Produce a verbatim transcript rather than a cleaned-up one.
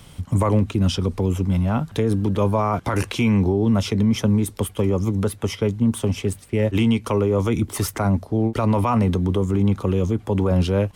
warunki naszego porozumienia. To jest budowa parkingu na siedemdziesiąt miejsc postojowych w bezpośrednim sąsiedztwie linii kolejowej i przystanku planowanej do budowy linii kolejowej Podłęże